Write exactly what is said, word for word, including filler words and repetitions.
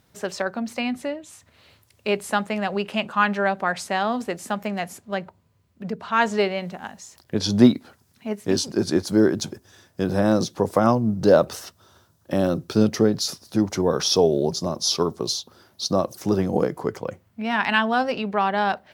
of circumstances. It's something that we can't conjure up ourselves. It's something that's like deposited into us. It's deep. It's deep. It's, it's, it's very, it's, it has profound depth and penetrates through to our soul. It's not surface. It's not flitting away quickly. Yeah, and I love that you brought up